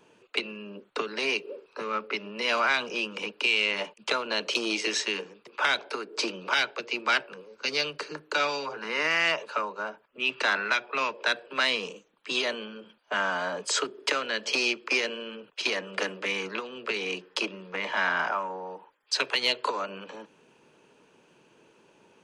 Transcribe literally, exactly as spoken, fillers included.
เป็นตัวเลขหรือว่าเป็นแนวอ้างอิงให้แก่เจ้าหน้าที่ซื่อๆภาคตัวจริงภาคปฏิบัติก็ยังคือเก่าแหละเขาก็มีการลักลอบตัดไม้เปลี่ยนอ่าสุดเจ้าหน้าที่เปลี่ยนเพี้ยนกันไปลงไปกินไปหาเอาทรัพยากร